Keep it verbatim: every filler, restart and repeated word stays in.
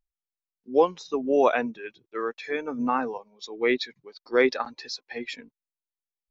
Once the war ended, the return of nylon was awaited with great anticipation.